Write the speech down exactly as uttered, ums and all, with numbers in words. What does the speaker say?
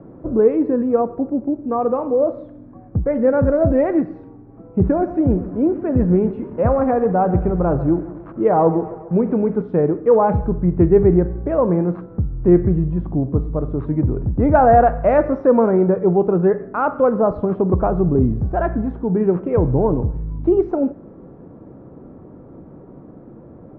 o Blaze ali, ó, pu, pu, pu, na hora do almoço, perdendo a grana deles. Então, assim, infelizmente, é uma realidade aqui no Brasil e é algo muito, muito sério. Eu acho que o Peter deveria, pelo menos, ter pedido desculpas para os seus seguidores. E galera, essa semana ainda eu vou trazer atualizações sobre o caso Blaze. Será que descobriram quem é o dono? Quem são